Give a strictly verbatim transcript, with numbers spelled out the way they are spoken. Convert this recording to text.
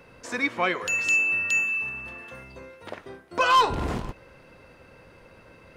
City fireworks. Boom!